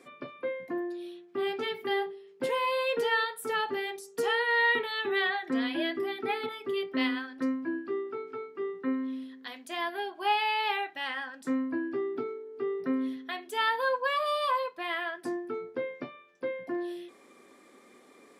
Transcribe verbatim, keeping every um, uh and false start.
And if the train don't stop and turn around, I am Connecticut bound. I'm Delaware bound. I'm Delaware bound.